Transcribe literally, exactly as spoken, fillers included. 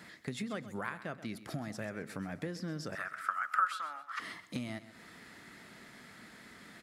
Because you like rack up these points. I have it for my business. I have it for my personal. And